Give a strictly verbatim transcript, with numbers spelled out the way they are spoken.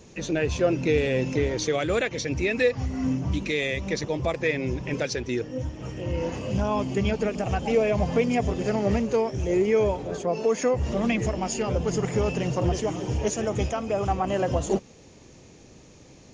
Es una decisión que, que se valora, que se entiende y que, que se comparte en, en tal sentido. Eh, no tenía otra alternativa, digamos, Peña, porque en un momento le dio su apoyo con una información, después surgió otra información. Eso es lo que cambia de una manera la ecuación.